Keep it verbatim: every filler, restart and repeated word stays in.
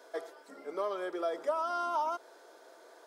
And normally they'd be like, God.